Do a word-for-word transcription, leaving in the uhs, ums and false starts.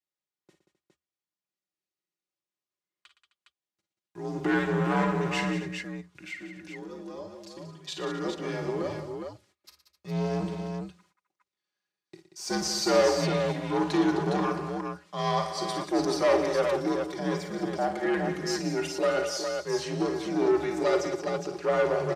Roll the band around, make sure you distribute the oil well. So we started up, we have oil. And since uh, we rotated the motor, uh, since we pulled this out, we have to look kind of through the pump here, and you can see there's flats. As you look through, there will be flats and flats that drive on